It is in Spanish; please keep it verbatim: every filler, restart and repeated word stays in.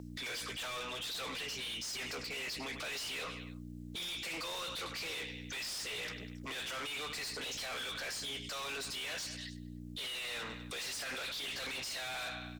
lo he escuchado de muchos hombres y siento que es muy parecido. Y tengo otro que, pues, eh, mi otro amigo que es con el que hablo casi todos los días, eh, pues estando aquí él también se ha